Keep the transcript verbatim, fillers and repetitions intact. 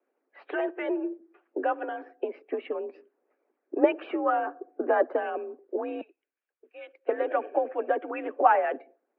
strengthen governance institutions, make sure that um, we get a letter of comfort that we required